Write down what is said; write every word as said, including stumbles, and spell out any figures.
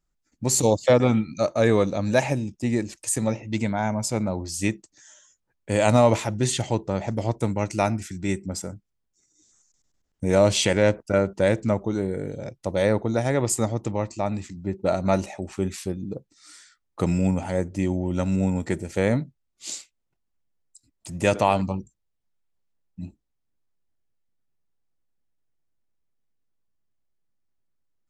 بص هو فعلا آه، ايوه الاملاح اللي بتيجي الكيس الملح اللي بيجي معاها مثلا او الزيت. آه، انا ما بحبش احطها، بحب احط البهارات اللي عندي في البيت مثلا. هي اه الشعريه بتا- بتاعتنا وكل آه، طبيعيه وكل حاجه، بس انا احط البهارات اللي عندي في البيت بقى، ملح وفلفل وكمون والحاجات دي وليمون وكده، فاهم؟ تديها طعم برضه.